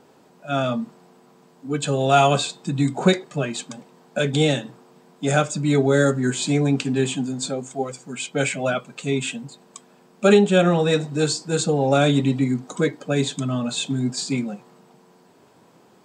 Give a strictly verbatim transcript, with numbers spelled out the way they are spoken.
um, which will allow us to do quick placement. Again, you have to be aware of your sealing conditions and so forth for special applications. But in general, this, this will allow you to do quick placement on a smooth ceiling.